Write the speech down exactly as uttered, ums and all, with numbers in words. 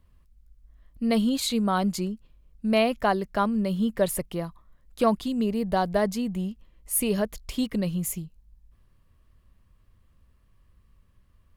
ਨਹੀਂ ਸ੍ਰੀਮਾਨ ਜੀ, ਮੈਂ ਕੱਲ੍ਹ ਕੰਮ ਨਹੀਂ ਕਰ ਸਕਿਆ ਕਿਉਂਕਿ ਮੇਰੇ ਦਾਦਾ ਜੀ ਦੀ ਸਿਹਤ ਠੀਕ ਨਹੀਂ ਸੀ।